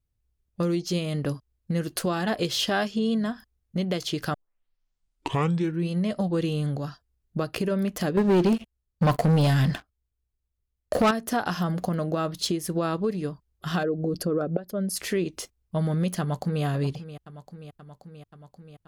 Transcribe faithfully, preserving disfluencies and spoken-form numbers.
Orugyendo nirutwara eshaaha ina n'edakiika kandi rwine oburingwa bwa kilomita bibiri makumi ana. Kwata aha mukono gwa bukiizi bwa buryo aha ruguuto rwa Button Street omu mita makumi abiri.